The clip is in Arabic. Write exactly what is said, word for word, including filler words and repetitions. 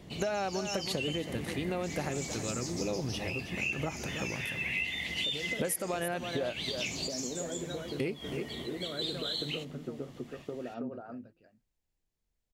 ده منتج شبيه التدخين لو انت حابب تجربه، ولو مش حابب لا براحتك طبعا. بس طبعا هنا يعني ايه نوعيه ايه ايه نوعيه الضغط اللي انت بتضغطه في الشغل عندك يعني؟